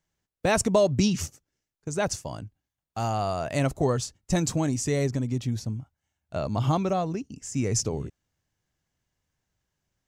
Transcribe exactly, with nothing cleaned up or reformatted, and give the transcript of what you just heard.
Basketball beef, because that's fun. Uh, and, of course, ten twenty, C A is going to get you some uh, Muhammad Ali C A stories.